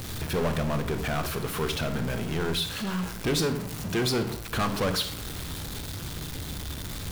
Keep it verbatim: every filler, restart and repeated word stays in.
I feel like I'm on a good path for the first time in many years. Wow. There's a there's a complex